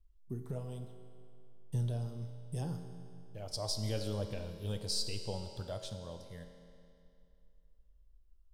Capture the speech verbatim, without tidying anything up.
we're growing, and um, yeah. Yeah, it's awesome. You guys are like a you're like a staple in the production world here.